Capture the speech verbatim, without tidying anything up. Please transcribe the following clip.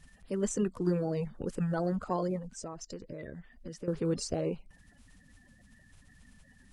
He listened gloomily, with a melancholy and exhausted air, as though he would say,